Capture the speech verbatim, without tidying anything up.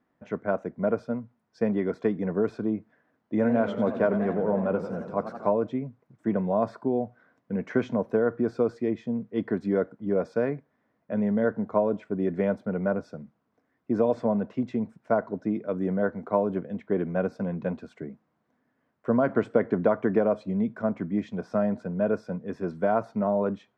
Naturopathic Medicine, San Diego State University, the International Academy of Oral Medicine and Toxicology, Freedom Law School, the Nutritional Therapy Association, Acres U S A, and the American College for the Advancement of Medicine. He's also on the teaching faculty of the American College of Integrative Medicine and Dentistry. From my perspective, Doctor Getoff's unique contribution to science and medicine is his vast knowledge